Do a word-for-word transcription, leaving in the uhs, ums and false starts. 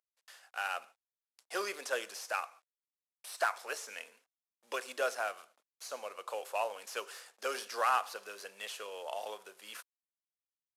Um, he'll even tell you to stop, stop listening, but he does have somewhat of a cult following. So those drops of those initial, all of the V